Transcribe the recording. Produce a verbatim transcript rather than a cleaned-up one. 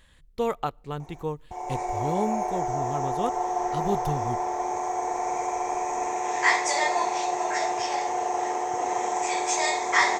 উত্তৰ আটলাণ্টিকৰ এক ভয়ংকৰ ধুমুহাৰ মাজত আবদ্ধ হৈ